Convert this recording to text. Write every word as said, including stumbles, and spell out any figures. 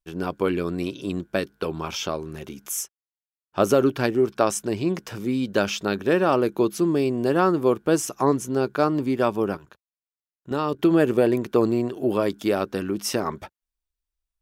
Նապոլեոնի ինպետտո մարշալներից։ հազար ութ հարյուր տասնհինգ թվի դաշնագրերը ալեկոծում էին նրան որպես անձնական վիրավորանք։ Նա ատում էր Վելինգտոնին ուղղակի ատելությամբ։